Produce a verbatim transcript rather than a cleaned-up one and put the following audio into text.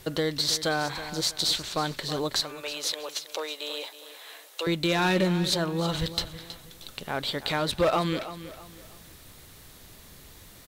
But they're just, uh, just, just for fun, because it looks amazing with three D. three D items, I love it. Get out of here, cows. But, um...